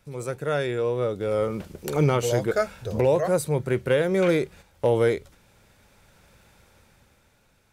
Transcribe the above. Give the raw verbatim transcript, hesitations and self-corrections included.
Za kraj ovog našeg bloka, bloka smo pripremili ovaj